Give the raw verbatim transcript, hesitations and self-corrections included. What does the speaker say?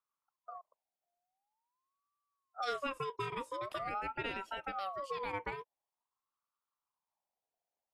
No se aceita racino que prende para la foto también funcionará para